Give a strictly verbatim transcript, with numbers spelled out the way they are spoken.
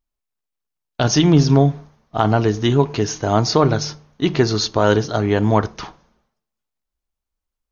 Asimismo, Ana les dijo que estaban solas y que sus padres habían muerto.